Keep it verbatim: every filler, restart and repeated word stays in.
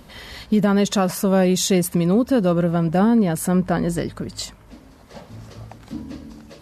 jedanaest časova i šest minuta. Dobar vam dan, ja sam Tanja Zeljković.